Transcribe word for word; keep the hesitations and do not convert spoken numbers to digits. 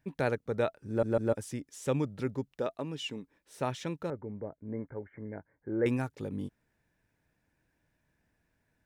ꯇꯥꯔꯛꯄꯗ ꯂꯝ ꯑꯁꯤ ꯁꯃꯨꯗ꯭ꯔꯒꯨꯞꯇ ꯑꯃꯁꯨꯡ ꯁꯥꯁꯪꯀꯒꯨꯝꯕ ꯅꯤꯡꯊꯧꯁꯤꯡꯅ ꯂꯩꯉꯥꯛꯂꯝꯃꯤ꯫